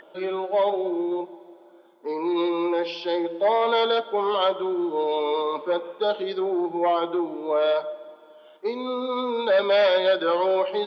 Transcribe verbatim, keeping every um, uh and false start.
الغرور إن الشيطان لكم عدو فاتخذوه عدوا إنما يدعو حزبه